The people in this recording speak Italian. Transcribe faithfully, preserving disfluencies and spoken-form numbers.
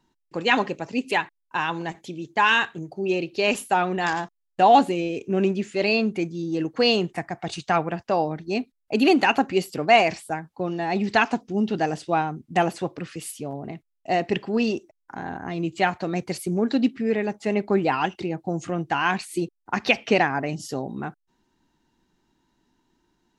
Ricordiamo che Patrizia ha un'attività in cui è richiesta una dose non indifferente di eloquenza, capacità oratorie, è diventata più estroversa, con, aiutata appunto dalla sua, dalla sua professione, eh, per cui ha iniziato a mettersi molto di più in relazione con gli altri, a confrontarsi, a chiacchierare, insomma.